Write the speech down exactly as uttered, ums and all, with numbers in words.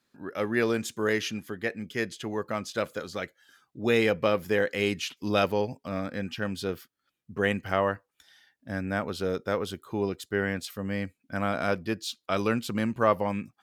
a real inspiration for getting kids to work on stuff that was like way above their age level uh, in terms of brain power. And that was a that was a cool experience for me. And I, I did I learned some improv on